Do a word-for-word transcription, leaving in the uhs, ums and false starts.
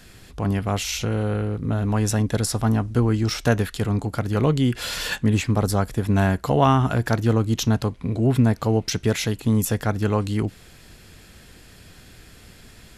ponieważ moje zainteresowania były już wtedy w kierunku kardiologii. Mieliśmy bardzo aktywne koła kardiologiczne, to główne koło przy pierwszej klinice kardiologii